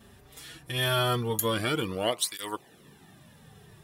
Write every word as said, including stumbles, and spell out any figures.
And we'll go ahead and watch the over